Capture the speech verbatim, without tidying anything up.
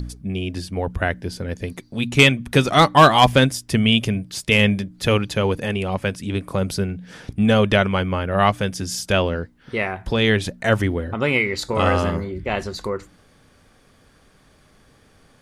needs more practice, and I think we can, because our, our offense to me can stand toe to toe with any offense, even Clemson. No doubt in my mind, our offense is stellar. Yeah, players everywhere. I'm looking at your scores, um, and you guys have scored